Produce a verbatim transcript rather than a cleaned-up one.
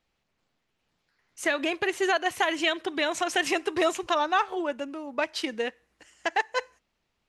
Se alguém precisar da Sargento Benção, a Sargento Benção tá lá na rua dando batida.